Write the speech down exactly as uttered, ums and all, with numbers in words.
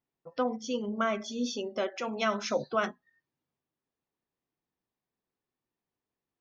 动静脉畸形的重要手段。